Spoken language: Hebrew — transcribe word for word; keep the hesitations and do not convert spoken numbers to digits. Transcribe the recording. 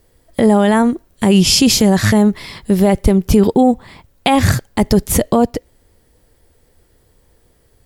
לעולם האישי שלכם, ואתם תראו איך התוצאות